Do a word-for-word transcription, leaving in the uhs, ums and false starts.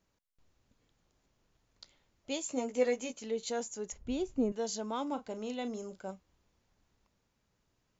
песня где родители участвуют в песне и даже мама камиль аминка